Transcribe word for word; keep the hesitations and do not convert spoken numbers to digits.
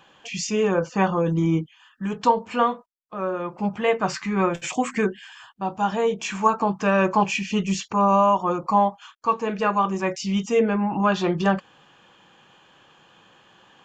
tu sais, euh, faire euh, les le temps plein euh, complet parce que euh, je trouve que bah pareil, tu vois quand euh, quand tu fais du sport, euh, quand quand t'aimes bien avoir des activités, même moi j'aime bien